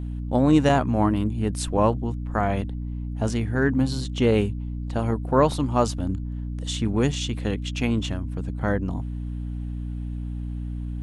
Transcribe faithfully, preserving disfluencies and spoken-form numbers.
Only that morning he had swelled with pride as he heard Missus J tell her quarrelsome husband that she wished she could exchange him for the cardinal.